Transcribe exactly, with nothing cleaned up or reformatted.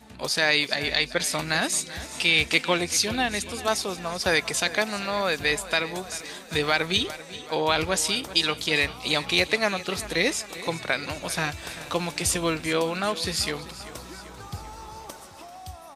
O sea, hay, hay, hay personas que, que coleccionan estos vasos, ¿no? O sea, de que sacan uno de, de Starbucks de Barbie o algo así y lo quieren. Y aunque ya tengan otros tres, compran, ¿no? O sea, como que se volvió una obsesión.